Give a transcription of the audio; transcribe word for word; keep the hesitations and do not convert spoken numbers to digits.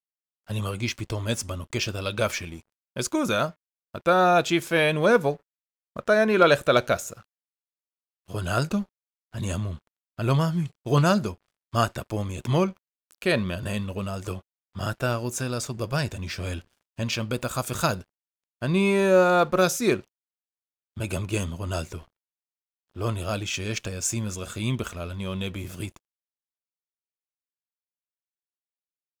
אני מרגיש פתאום אצבע נוקשת על הגב שלי. אסקוזה, אתה צ'יף נואבו. מתי אני ללכת על הקאסה? רונלדו? אני עמום. אני לא מאמין. רונלדו. מה, אתה פה מאתמול? כן, מעניין רונלדו. מה אתה רוצה לעשות בבית, אני שואל. אין שם בטח אף אחד. אני uh, ברסיל. מגמגם, רונלדו. לא נראה לי שיש טייסים אזרחיים בכלל, אני עונה בעברית.